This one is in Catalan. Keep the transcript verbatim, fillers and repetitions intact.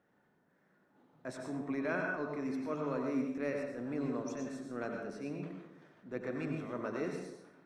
Es complirà el que disposa la Llei tres de mil nou-cents noranta-cinc de camins ramaders